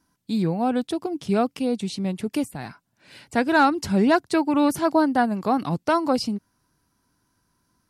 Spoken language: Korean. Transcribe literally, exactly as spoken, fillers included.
이 용어를 조금 기억해 주시면 좋겠어요. 자, 그럼 전략적으로 사고한다는 건 어떤 것인지